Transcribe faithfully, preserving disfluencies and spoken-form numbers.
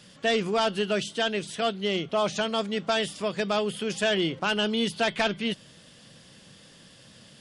tej władzy do ściany wschodniej, to szanowni państwo chyba usłyszeli pana ministra Karpińskiego.